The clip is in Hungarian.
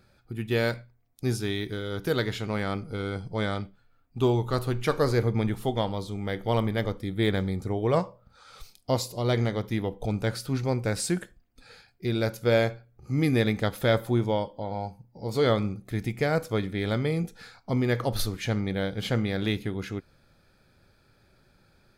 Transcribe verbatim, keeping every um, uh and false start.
hogy ugye izé, ténylegesen olyan, olyan dolgokat, hogy csak azért, hogy mondjuk fogalmazzunk meg valami negatív véleményt róla, azt a legnegatívabb kontextusban tesszük, illetve minél inkább felfújva a, az olyan kritikát, vagy véleményt, aminek abszolút semmire, semmilyen létjogosult.